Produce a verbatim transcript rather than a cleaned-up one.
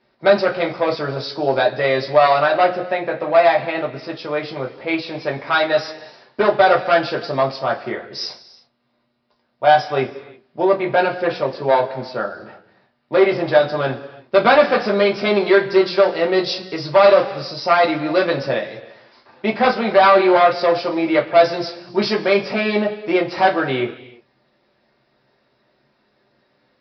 Mentor came closer to school that day as well, and I'd like to think that the way I handled the situation with patience and kindness built better friendships amongst my peers. Lastly, will it be beneficial to all concerned? Ladies and gentlemen, the benefits of maintaining your digital image is vital to the society we live in today. Because we value our social media presence, we should maintain the integrity